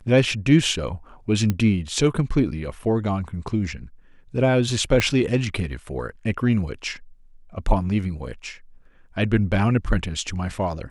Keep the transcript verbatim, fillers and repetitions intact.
That I should do so was indeed so completely a foregone conclusion that I was especially educated for it at Greenwich, upon leaving which I had been bound apprentice to my father,